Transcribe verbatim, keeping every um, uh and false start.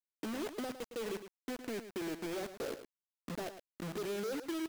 not necessarily speaking to me directly, but delivering